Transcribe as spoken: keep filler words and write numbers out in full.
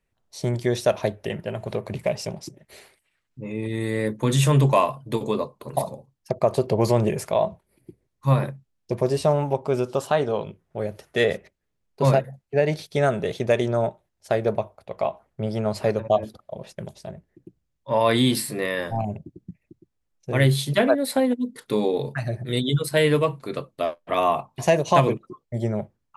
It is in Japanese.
進級したら入ってみたいなことを繰り返してますね。えー、ポジションとかどこだったんですあ、か？サッカーちょっとご存知ですか？はい。でポジション僕ずっとサイドをやってて、とさはい。左利きなんで左のサイドバックとか、右のサイドハーフとかをしてましたね。ああ、いいっすね。はい。それで、あれ、左のサイドバックとはいはいはい、右のサイドバックだったら、サイドハーフ、多分、右の。